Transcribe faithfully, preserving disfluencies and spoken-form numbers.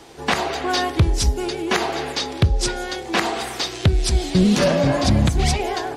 What is real? What is real?